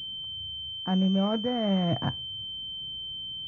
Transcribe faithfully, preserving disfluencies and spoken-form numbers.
אני מאוד...